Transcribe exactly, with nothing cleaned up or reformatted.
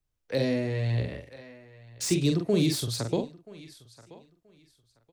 é, seguindo com isso, sacou?